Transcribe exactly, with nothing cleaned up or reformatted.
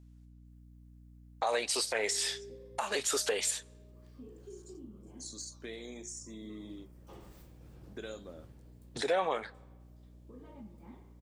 Além de suspense. Além de suspense. Suspense... Drama. Drama?